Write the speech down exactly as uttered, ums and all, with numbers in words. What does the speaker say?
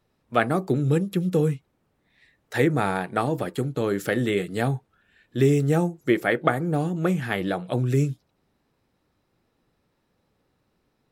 và nó cũng mến chúng tôi. Thế mà nó và chúng tôi phải lìa nhau, lìa nhau vì phải bán nó mới hài lòng ông Liên.